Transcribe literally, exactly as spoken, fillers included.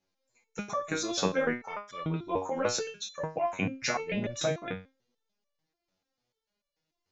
The park is also very popular with local residents for walking, jogging, and cycling.